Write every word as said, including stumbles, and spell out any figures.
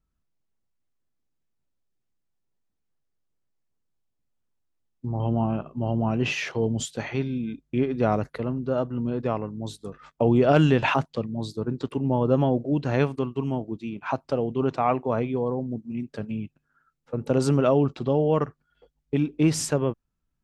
ما هو مع... ما هو معلش، هو مستحيل يقضي على الكلام ده قبل ما يقضي على المصدر او يقلل حتى المصدر. انت طول ما هو ده موجود هيفضل دول موجودين، حتى لو دول اتعالجوا هيجي وراهم مدمنين تانيين. فانت لازم الاول تدور ايه ايه السبب.